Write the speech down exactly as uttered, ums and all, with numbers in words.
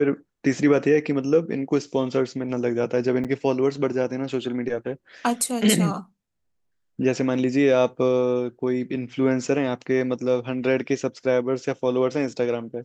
फिर तीसरी बात यह है कि मतलब इनको स्पॉन्सर्स मिलना लग जाता है जब इनके फॉलोअर्स बढ़ जाते हैं ना सोशल मीडिया पे। अच्छा अच्छा। जैसे मान लीजिए आप अ, कोई इन्फ्लुएंसर हैं, आपके मतलब हंड्रेड के सब्सक्राइबर्स या फॉलोअर्स हैं इंस्टाग्राम पे,